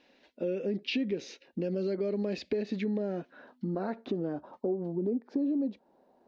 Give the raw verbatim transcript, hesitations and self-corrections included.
uh, antigas, né? Mas agora uma espécie de uma máquina, ou nem que seja